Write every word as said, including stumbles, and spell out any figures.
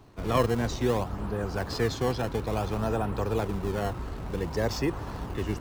l'ordenació dels accessos a tota la zona de l'entorn de l'avinguda de l'Exèrcit, que just